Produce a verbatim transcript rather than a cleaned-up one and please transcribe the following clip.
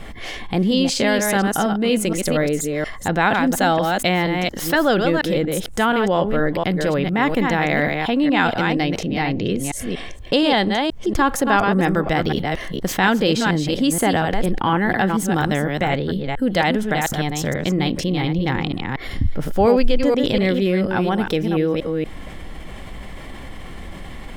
And he shares some amazing stories about himself and fellow New Kids, Donnie Wahlberg and Joey McIntyre, hanging out in the nineteen nineties. And he talks about Remember Betty, the foundation that he set up in honor of his mother, Betty, who died of breast cancer in nineteen ninety-nine. Before we get to the interview, I want to give you